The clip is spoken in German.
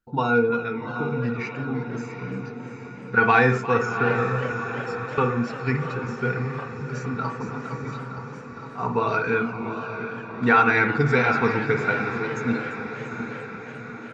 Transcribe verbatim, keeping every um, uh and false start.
mal ähm, gucken, wie die Stimmung ist. Und wer weiß, was es äh, uns bringt, ist äh, ein bisschen davon abhängig. Aber ähm, ja, naja, wir können es ja erstmal so festhalten, dass wir jetzt nicht